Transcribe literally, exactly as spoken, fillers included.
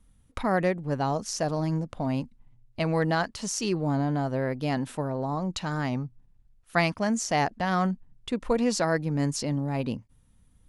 parted without settling the point, and were not to see one another again for a long time, Franklin sat down to put his arguments in writing.